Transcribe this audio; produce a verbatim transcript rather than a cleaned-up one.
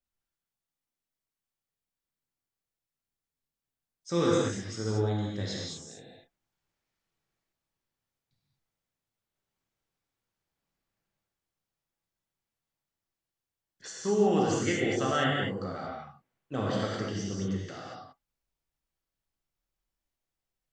そうですね。結構それで応援に行ったりしますね。そうですね。結構幼い頃から、なんか比較的ずっと見てた。